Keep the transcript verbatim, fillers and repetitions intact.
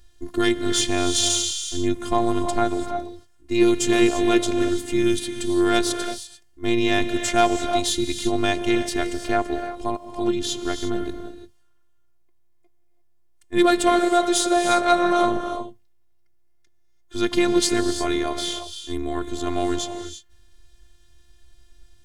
Greatness has a new column entitled D O J allegedly refused to arrest maniac who traveled to D C to kill Matt Gaetz after Capitol po- Police recommended. Anybody talking about this today? I, I don't know. Because I can't listen to everybody else anymore because I'm always